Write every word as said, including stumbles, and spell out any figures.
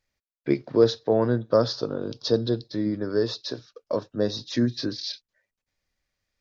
Bigg was born in Boston and attended the University of Massachusetts.